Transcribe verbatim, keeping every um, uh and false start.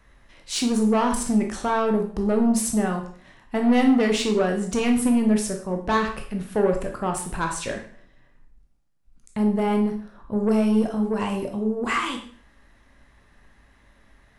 She was lost in the cloud of blown snow, and then there she was, dancing in their circle back and forth across the pasture. And then away, away, away.